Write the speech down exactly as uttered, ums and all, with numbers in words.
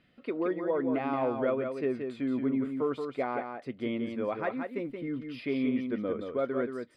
Look at where you are now relative to when you first got to Gainesville. How do you think you've changed the most, whether it's